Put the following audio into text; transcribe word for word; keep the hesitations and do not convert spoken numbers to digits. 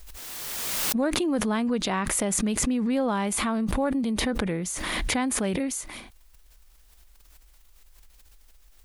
Working with Language Access makes me realize how important interpreters, translators,